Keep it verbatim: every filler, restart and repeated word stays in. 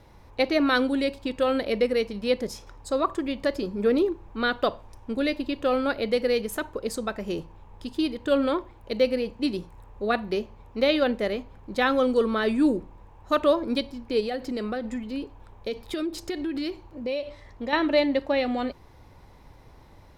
ete ma nguleki ki tolno e degré ji jeetati so waktuji tati joni ma top nguleki ki tolno e degré ji sappo e subaka he kikiɗi tolno e degré ji ɗiɗi wadde nde yontere jangol ngol ma yu hoto jettidde yaltine mbajjudi e comci teddude de ngam rende koye mon